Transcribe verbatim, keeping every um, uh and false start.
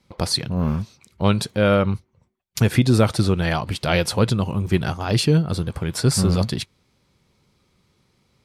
passieren. Mhm. Und ähm, der Fiete sagte so, naja, ob ich da jetzt heute noch irgendwen erreiche, also der Polizist mhm. sagte, ich